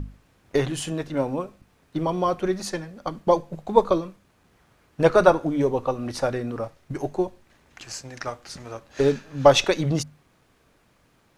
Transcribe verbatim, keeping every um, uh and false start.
Ehl-i sünnet imamı İmam Maturidi senin. Bak, oku bakalım. Ne kadar uyuyor bakalım Risale-i Nur'a. Bir oku. Kesinlikle haklısın Vedat. Ee, başka İbn